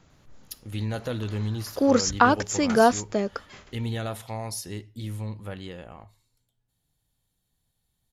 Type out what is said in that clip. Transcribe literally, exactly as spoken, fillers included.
Ville natale de deux ministres Курс libéraux акций provinciaux, Газ Тек. Émilien Lafrance et Yvon Vallière.